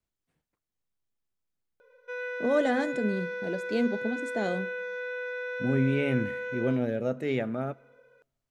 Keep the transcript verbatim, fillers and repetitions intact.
Hola Anthony, a los tiempos, ¿cómo has estado? Muy bien, y bueno, de verdad te llamaba